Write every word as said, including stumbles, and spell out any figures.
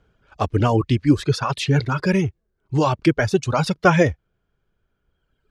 اپنا O T P اس کے ساتھ شیئر نہ کریں۔ وہ آپ کے پیسے چرا سکتا ہے۔